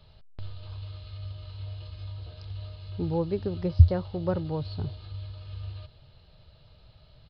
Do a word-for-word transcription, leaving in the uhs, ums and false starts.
бобик в гостях у барбоса.